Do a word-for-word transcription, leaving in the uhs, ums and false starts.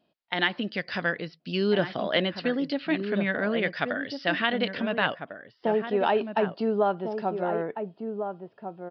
And I think your cover is beautiful, and, and it's really different from your earlier covers. So how did it come about? Thank you. I, I do love this cover. I, I do love this cover.